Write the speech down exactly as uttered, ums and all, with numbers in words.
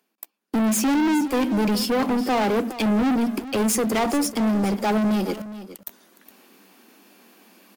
Inicialmente dirigió un cabaret en Múnich e hizo tratos en el mercado negro.